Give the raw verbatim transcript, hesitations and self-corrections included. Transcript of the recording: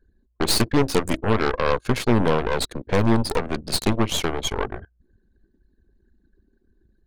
Recipients of the order are officially known as Companions of the Distinguished Service Order.